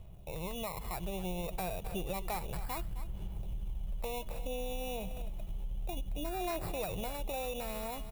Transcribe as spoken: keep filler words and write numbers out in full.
หมอขอดูเอ่อผิวเราก่อนนะคะโอเคหน้าเราสวยมากเลยนะ